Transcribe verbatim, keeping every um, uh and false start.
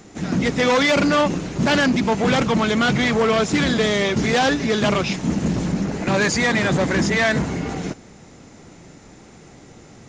Y este gobierno tan antipopular como el de Macri, vuelvo a decir, el de Vidal y el de Arroyo. Nos decían y nos ofrecían